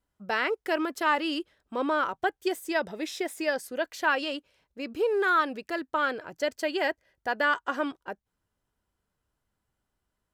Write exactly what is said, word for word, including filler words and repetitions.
ब्याङ्क्कर्मचारी मम अपत्यस्य भविष्यस्य सुरक्षायै विभिन्नान् विकल्पान् अचर्चयत् तदा अहम् अतीव चिन्तितः अभवम्।